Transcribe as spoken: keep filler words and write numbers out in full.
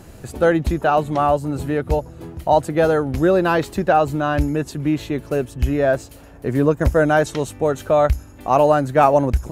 It's thirty-two thousand miles in this vehicle. Altogether, really nice two thousand nine Mitsubishi Eclipse G S. If you're looking for a nice little sports car, Autoline's got one with